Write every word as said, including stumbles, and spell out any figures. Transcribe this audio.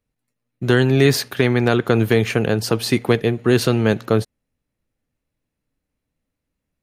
Darnley's criminal conviction and subsequent imprisonment constituted